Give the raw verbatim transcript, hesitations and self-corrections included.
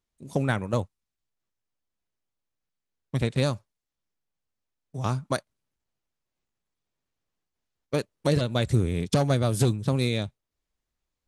cũng không làm được đâu. Mày thấy thế không? Ủa, mày, bây, bây giờ mày thử cho mày vào rừng xong thì